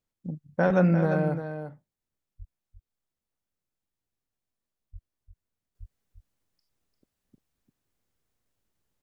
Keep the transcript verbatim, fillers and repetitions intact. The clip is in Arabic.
فعلا. آه،